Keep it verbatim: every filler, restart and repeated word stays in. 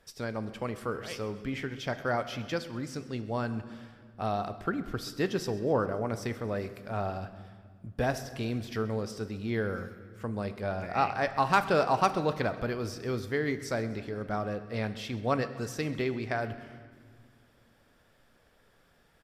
It's tonight on the twenty-first, right. So be sure to check her out. She just recently won uh, a pretty prestigious award, I want to say for like uh, Best Games Journalist of the Year from like uh, I, I'll have to I'll have to look it up, but it was it was very exciting to hear about it, and she won it the same day we had